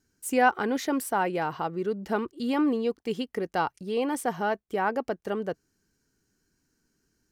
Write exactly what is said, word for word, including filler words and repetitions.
स्य अनुशंसायाः विरुद्धम् इयं नियुक्तिः कृता, येन सः त्यागपत्रं दत्तवान्।